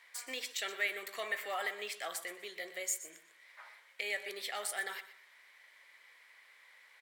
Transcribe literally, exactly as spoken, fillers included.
nicht John Wayne und komme vor allem nicht aus dem wilden Westen. Eher bin ich aus einer